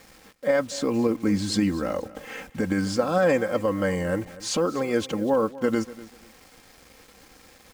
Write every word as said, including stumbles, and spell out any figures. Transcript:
Absolutely zero. The design of a man certainly is to work. The des-